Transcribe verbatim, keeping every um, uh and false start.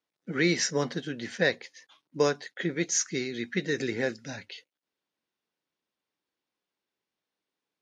Rees wanted to defect, but Krivitsky repeatedly held back.